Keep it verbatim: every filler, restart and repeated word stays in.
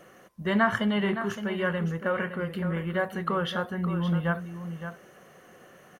Dena genero ikuspegiaren betaurrekoekin begiratzeko esaten digun irakurketa.